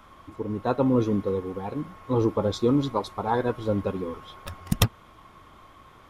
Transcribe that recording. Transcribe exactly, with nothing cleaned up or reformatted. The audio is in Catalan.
En conformitat amb la Junta de Govern, les operacions dels paràgrafs anteriors.